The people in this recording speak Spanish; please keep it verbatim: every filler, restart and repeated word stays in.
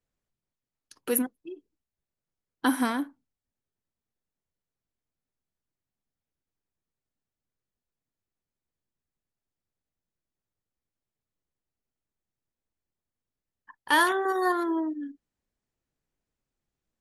Pues no sé. Ajá. Ah,